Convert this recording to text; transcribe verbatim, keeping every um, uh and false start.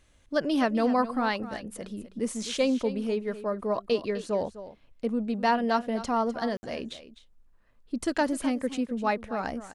"Let me have no more crying then," said he. "This is shameful behavior for a girl eight years old. It would be bad enough in a child of Anna's age." He took out his handkerchief and wiped her eyes.